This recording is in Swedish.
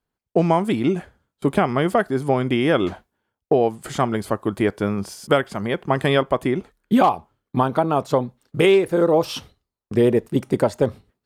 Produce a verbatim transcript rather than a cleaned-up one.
om man vill så kan man ju faktiskt vara en del av församlingsfakultetens verksamhet. Man kan hjälpa till. Ja, man kan alltså be för oss. Det är det viktigaste.